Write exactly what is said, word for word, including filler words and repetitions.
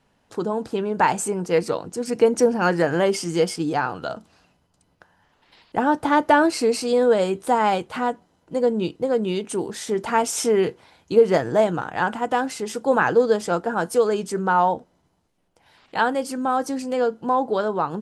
普通平民百姓这种，就是跟正常的人类世界是一样的。然后他当时是因为在他那个女那个女主是她是一个人类嘛，然后他当时是过马路的时候刚好救了一只猫，然后那只猫就是那个猫国的王